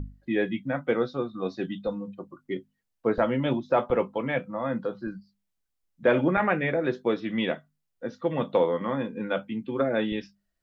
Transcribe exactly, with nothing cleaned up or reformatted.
digna, pero esos los evito mucho porque pues a mí me gusta proponer, ¿no? Entonces, de alguna manera les puedo decir, mira, es como todo, ¿no? En, en la pintura ahí es,